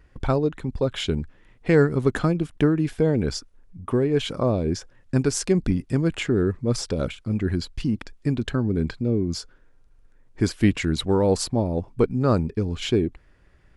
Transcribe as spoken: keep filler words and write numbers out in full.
pallid complexion, hair of a kind of dirty fairness, grayish eyes, and a skimpy, immature mustache under his peaked, indeterminate nose. His features were all small, but none ill-shaped.